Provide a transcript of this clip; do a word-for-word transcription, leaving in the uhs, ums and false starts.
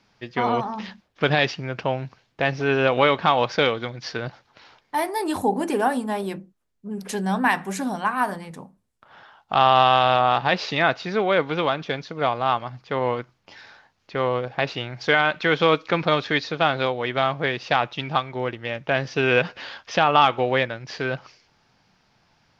也哦就哦哦，不太行得通。但是我有看我舍友这么吃。哎，那你火锅底料应该也，嗯，只能买不是很辣的那种。啊、还行啊。其实我也不是完全吃不了辣嘛，就就还行。虽然就是说跟朋友出去吃饭的时候，我一般会下菌汤锅里面，但是下辣锅我也能吃。